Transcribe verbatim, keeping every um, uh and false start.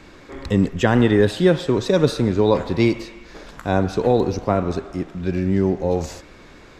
in January this year, so servicing is all up to date. Um, so all that was required was the renewal of